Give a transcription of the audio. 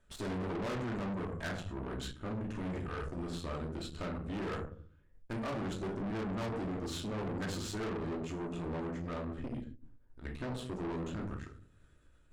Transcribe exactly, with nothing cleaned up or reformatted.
stating that a larger number of asteroids come between the Earth and the Sun at this time of year, and others that the mere melting of the snow necessarily absorbs a large amount of heat and accounts for the low temperature.